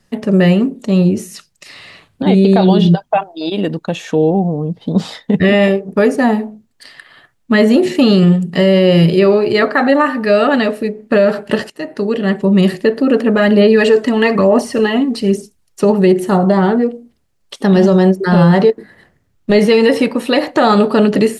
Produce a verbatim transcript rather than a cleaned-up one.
Também tem isso. Né, e fica longe E, da família, do cachorro, enfim. é, pois é. Mas enfim, é, eu, eu acabei largando, eu fui para arquitetura, né? Por minha arquitetura, eu trabalhei e hoje eu tenho um negócio, né, de sorvete saudável, que tá mais ou menos na Sim. área. Mas eu ainda fico flertando com a nutri